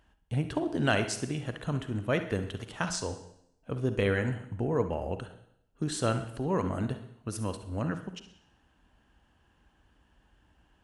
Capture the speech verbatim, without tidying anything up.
and he told the knights that he had come to invite them to the castle of the Baron Borobald, whose son Florimund was the most wonderful